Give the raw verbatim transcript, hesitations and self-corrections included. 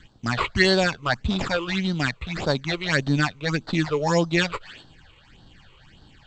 My spirit, my peace I leave you, my peace I give you. I do not give it to you as the world gives.